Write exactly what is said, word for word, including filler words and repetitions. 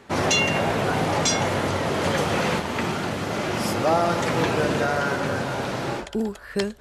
Ух.